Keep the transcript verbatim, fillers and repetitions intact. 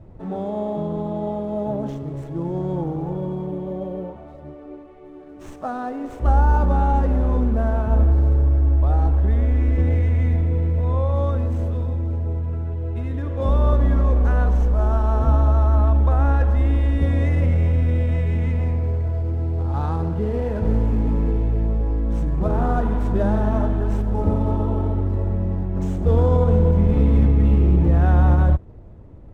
מוש נפלוס Свои слова у нас покрыть, о Иисус, и любовью освободи. Ангелы взывают Тебя, Господь, достоин Ты.